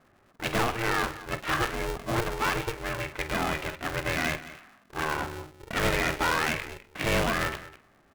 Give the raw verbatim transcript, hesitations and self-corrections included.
I don't have the time or the money really to go and get everything I, um, everything I buy tailored